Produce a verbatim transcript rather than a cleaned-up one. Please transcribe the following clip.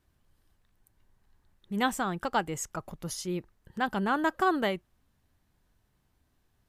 皆さんいかがですか？今年なんかなんだかんだ言っ